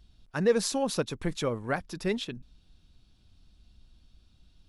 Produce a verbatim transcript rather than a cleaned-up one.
I never saw such a picture of rapt attention.